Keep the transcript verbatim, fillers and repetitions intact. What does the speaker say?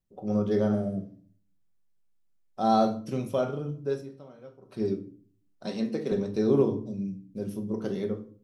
como no llegan a, a triunfar de cierta manera, porque hay gente que le mete duro en el fútbol callejero.